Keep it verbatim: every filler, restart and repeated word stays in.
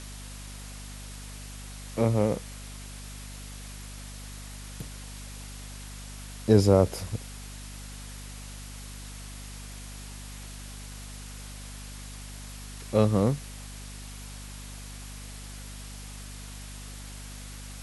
Aham, exato. Aham.